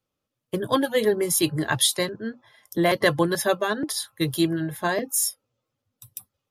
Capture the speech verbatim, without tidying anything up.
In unregelmäßigen Abständen lädt der Bundesverband ggf.